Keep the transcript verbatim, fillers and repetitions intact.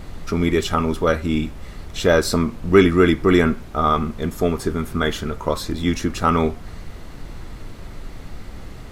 social media channels where he shares some really, really brilliant, um, informative information across his YouTube channel.